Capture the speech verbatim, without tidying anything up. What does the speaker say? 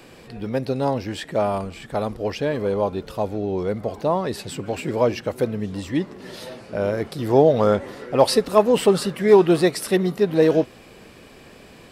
De maintenant jusqu'à jusqu'à l'an prochain, il va y avoir des travaux importants et ça se poursuivra jusqu'à fin deux mille dix-huit. Euh, qui vont, euh... Alors ces travaux sont situés aux deux extrémités de l'aéroport.